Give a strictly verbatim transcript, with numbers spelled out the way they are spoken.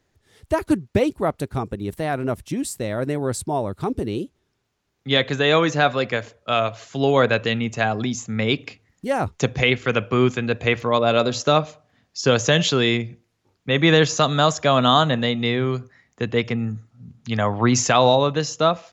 That could bankrupt a company if they had enough juice there and they were a smaller company. Yeah, because they always have like a, a floor that they need to at least make yeah. to pay for the booth and to pay for all that other stuff. So essentially, maybe there's something else going on and they knew that they can, you know, resell all of this stuff.